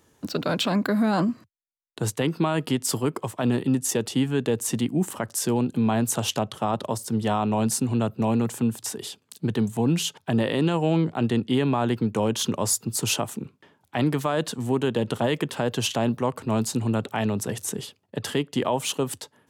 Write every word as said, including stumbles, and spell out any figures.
zu Deutschland gehören. Das Denkmal geht zurück auf eine Initiative der C D U-Fraktion im Mainzer Stadtrat aus dem Jahr neunzehnhundertneunundfünfzig mit dem Wunsch, eine Erinnerung an den ehemaligen deutschen Osten zu schaffen. Eingeweiht wurde der dreigeteilte Steinblock neunzehnhunderteinundsechzig. Er trägt die Aufschrift